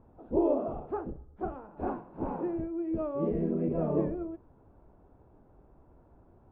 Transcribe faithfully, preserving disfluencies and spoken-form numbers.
Here we go. Here we go.